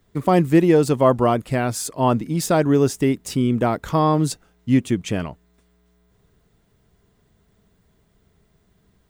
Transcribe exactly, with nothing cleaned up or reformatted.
You can find videos of our broadcasts on the eastside real estate team dot com's YouTube channel.